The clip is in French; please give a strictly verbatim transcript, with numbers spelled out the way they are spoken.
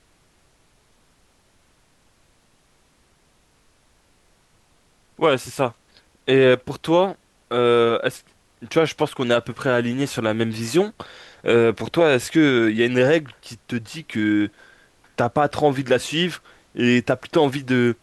Ouais, c'est ça. Et euh, pour toi, euh, est-ce- tu vois, je pense qu'on est à peu près alignés sur la même vision. Euh, pour toi, est-ce que il y a une règle qui te dit que t'as pas trop envie de la suivre et t'as plutôt envie de